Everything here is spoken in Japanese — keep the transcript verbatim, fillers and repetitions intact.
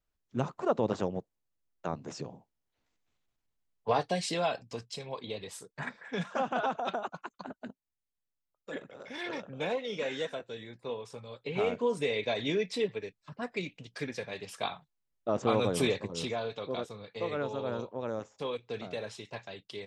楽だと私は思ったんですよ。私はどっちも嫌です。何が嫌かというと、その英はい。語勢が YouTube で叩くに来るじゃないですか。あ、それあの通はわかります。わかります。訳違うとか、わか、その英わかります。わかります。語、わかります。ちょっとリはい。テラシー高い系